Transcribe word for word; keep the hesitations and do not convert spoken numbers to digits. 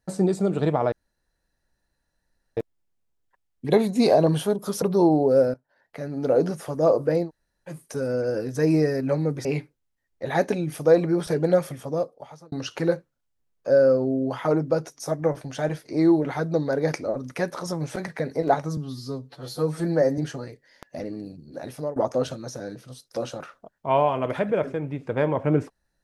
حاسس ان الاسم ده مش غريب عليا. جرافيتي انا مش فاكر القصه برضه. آه، كان رائده فضاء باين. كانت، آه، زي اللي هم بيس ايه الحاجات الفضائيه اللي بيبقوا سايبينها في الفضاء، وحصل مشكله. آه، وحاولت بقى تتصرف مش عارف ايه، ولحد ما رجعت الارض. كانت قصه مش فاكر كان ايه الاحداث بالظبط، بس هو فيلم قديم شويه، يعني من ألفين وأربعتاشر مثلا ألفين وستاشر. اه انا بحب الافلام دي، انت فاهم، افلام